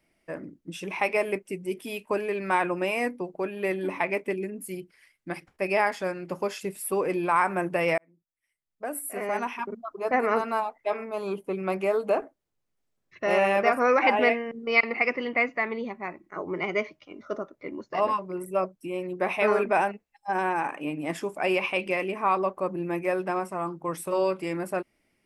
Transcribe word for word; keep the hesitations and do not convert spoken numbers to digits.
مش الحاجة اللي بتديكي كل المعلومات وكل الحاجات اللي انتي محتاجاها عشان تخشي في سوق العمل ده يعني. بس آه، فانا حابة بجد فاهمة ان قصدي. انا اكمل في المجال ده. آه فده بس يعتبر واحد يعني من يعني الحاجات اللي انت عايز تعمليها فعلا، او من اهدافك يعني خططك للمستقبل. اه بالظبط، يعني بحاول اه. بقى ان أنا يعني اشوف اي حاجة ليها علاقة بالمجال ده، مثلا كورسات يعني مثلا